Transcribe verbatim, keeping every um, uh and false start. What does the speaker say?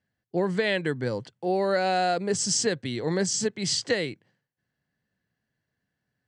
or Vanderbilt or uh, Mississippi or Mississippi State.